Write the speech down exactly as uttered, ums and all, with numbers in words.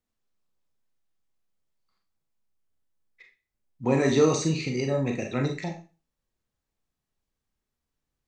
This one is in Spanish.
Bueno, yo soy ingeniero en mecatrónica